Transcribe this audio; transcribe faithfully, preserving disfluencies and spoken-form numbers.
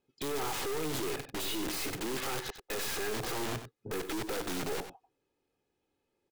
Ina foje ĝi signifas esencon de tuta vivo.